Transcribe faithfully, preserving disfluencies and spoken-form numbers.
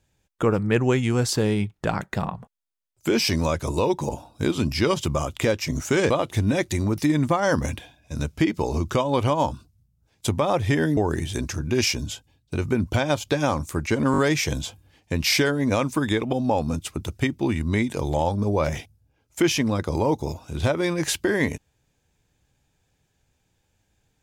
Go to midway u s a dot com. Fishing like a local isn't just about catching fish. It's about connecting with the environment and the people who call it home. It's about hearing stories and traditions that have been passed down for generations and sharing unforgettable moments with the people you meet along the way. Fishing like a local is having an experience.